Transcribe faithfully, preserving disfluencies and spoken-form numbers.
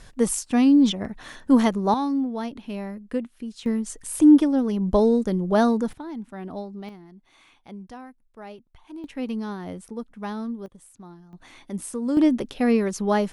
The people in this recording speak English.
The stranger, who had long white hair, good features, singularly bold and well-defined for an old man, and dark, bright, penetrating eyes, looked round with a smile, and saluted the carrier's wife